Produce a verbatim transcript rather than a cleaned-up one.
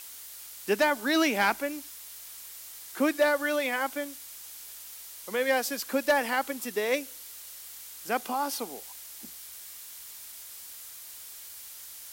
Did that really happen? Could that really happen? Or maybe I ask this, could that happen today? Is that possible?